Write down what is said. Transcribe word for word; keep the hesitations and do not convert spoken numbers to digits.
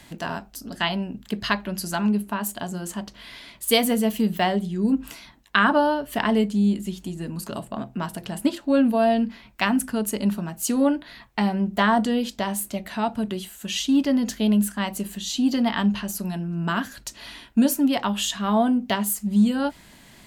da reingepackt und zusammengefasst. Also es hat sehr, sehr, sehr viel Value. Aber für alle, die sich diese Muskelaufbau-Masterclass nicht holen wollen, ganz kurze Information. Ähm, dadurch, dass der Körper durch verschiedene Trainingsreize verschiedene Anpassungen macht, müssen wir auch schauen, dass wir